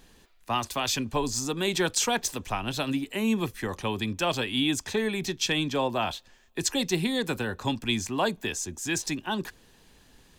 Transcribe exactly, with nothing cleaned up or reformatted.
Fast fashion poses a major threat to the planet, and the aim of pure clothing dot I E is clearly to change all that. It's great to hear that there are companies like this existing and